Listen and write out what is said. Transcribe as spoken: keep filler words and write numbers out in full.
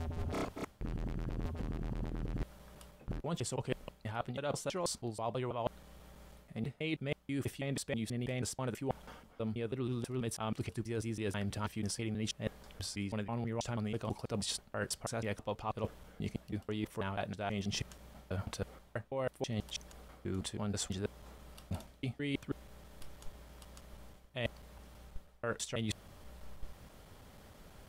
Once you so okay, you happen to have such schools all your about. And it may you if you understand you any gain spawn if you want them here little little it's um look to be as easy as I'm time if you setting the and see one of the on your time on the click up starts process a couple pop it up you can do for you for now and that change and shit uh, to or change to to one to switch the three three and or strain you